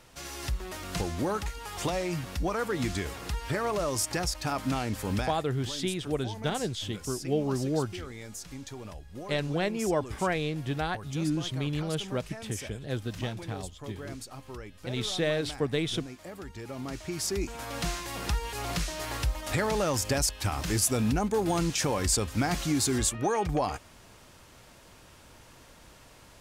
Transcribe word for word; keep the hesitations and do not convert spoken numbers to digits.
For work, play, whatever you do, Parallels Desktop nine for Mac. Father who sees what is done in secret will reward you. And when you are praying, do not use meaningless repetition as the Gentiles do. And he says, for they they ever did on my P C. Parallels Desktop is the number one choice of Mac users worldwide.